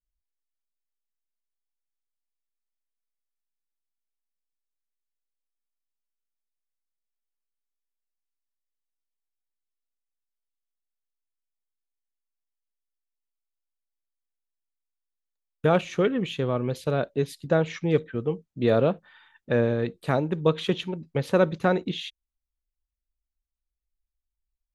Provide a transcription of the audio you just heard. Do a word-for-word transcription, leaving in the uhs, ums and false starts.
Ya şöyle bir şey var. Mesela eskiden şunu yapıyordum bir ara. Ee, kendi bakış açımı mesela bir tane iş